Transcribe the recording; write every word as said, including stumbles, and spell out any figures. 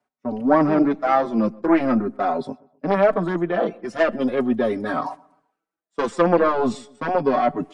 from one hundred thousand to three hundred thousand. And it happens every day. It's happening every day now. So some of those, some of the opportunities